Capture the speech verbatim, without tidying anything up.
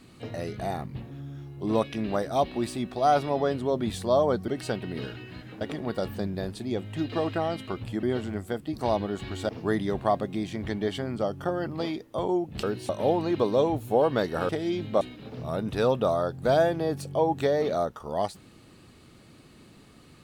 A M. Looking way up, we see plasma winds will be slow at three centimeters. Second, with a thin density of two protons per cubic one hundred fifty kilometers per second. Radio propagation conditions are currently okay, only below four megahertz. Okay, but until dark, then it's okay across.